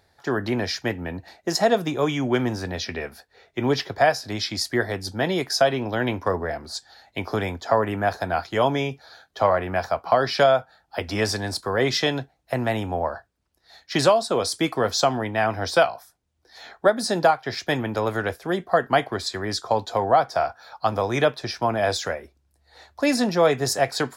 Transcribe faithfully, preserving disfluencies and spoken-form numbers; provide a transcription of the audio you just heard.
Doctor Adina Schmidman is head of the O U Women's Initiative, in which capacity she spearheads many exciting learning programs, including Torah Mecha Nachyomi, Torah Mecha Parsha, Ideas and Inspiration, and many more. She's also a speaker of some renown herself. Rebbetzin Doctor Schmidman delivered a three-part micro-series called Torata on the lead-up to Shmona Esrei. Please enjoy this excerpt